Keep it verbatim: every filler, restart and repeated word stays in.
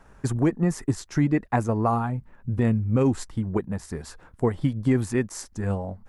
His witness is treated as a lie, then most he witnesses, for he gives it still.